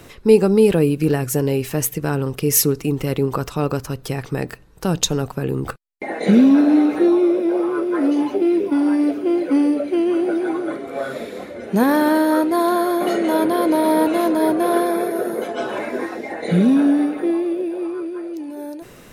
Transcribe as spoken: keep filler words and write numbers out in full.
Még a Mérai Világzenei Fesztiválon készült interjúnkat hallgathatják meg. Tartsanak velünk! Na, na, na, na, na, na, na, na.